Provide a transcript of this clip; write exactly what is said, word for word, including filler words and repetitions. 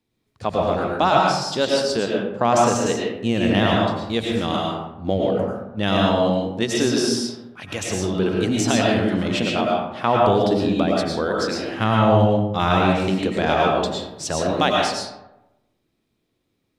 couple hundred bucks just to process it in and out, if not more. Now, this is, I guess, a little bit of insider information about how Bolted e-bikes works and how I think about selling bikes.